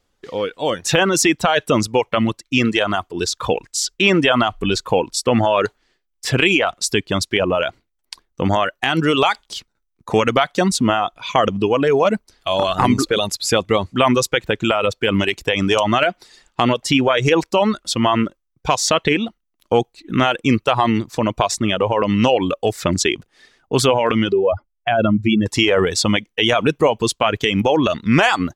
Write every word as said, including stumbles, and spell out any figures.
Oj, oj. Tennessee Titans borta mot Indianapolis Colts. Indianapolis Colts, de har tre stycken spelare. De har Andrew Luck, quarterbacken, som är halvdålig i år. Ja, han, han bl- spelar inte speciellt bra. Blandar spektakulära spel med riktiga indianare. Han har T Y Hilton som han passar till. Och när inte han får några passningar, då har de noll offensiv. Och så har de ju då Adam Vinatieri som är jävligt bra på att sparka in bollen. Men